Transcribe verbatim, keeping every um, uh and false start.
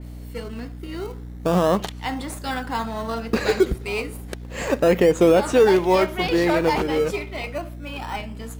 film with you. Uh-huh. I'm just gonna come over with a bunch of these. Okay, so that's so your like reward for being in a video. Every shot I let you take of me, I'm just